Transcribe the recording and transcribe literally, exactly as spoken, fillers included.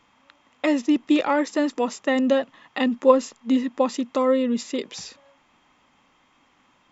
S D P R stands for standard and Poor's depository receipts